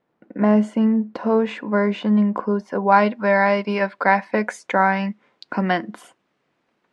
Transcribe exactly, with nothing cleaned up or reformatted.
Macintosh version includes a wide variety of graphics drawing comments.